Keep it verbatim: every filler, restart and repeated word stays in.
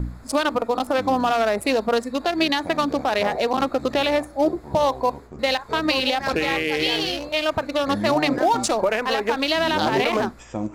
Bueno, porque uno se ve como mal agradecido, pero si tú terminaste con tu pareja, es bueno que tú te alejes un poco de la familia, porque sí. Aquí en lo particular no se unen mucho por ejemplo, a la yo, familia de la pareja.